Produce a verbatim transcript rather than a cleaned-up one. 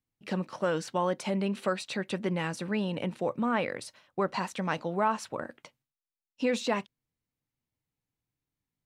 come close while attending First Church of the Nazarene in Fort Myers, where Pastor Michael Ross worked. Here's Jackie.